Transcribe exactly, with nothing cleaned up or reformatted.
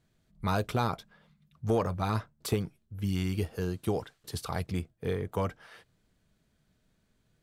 meget klart, hvor der var ting, vi ikke havde gjort tilstrækkeligt øh, godt.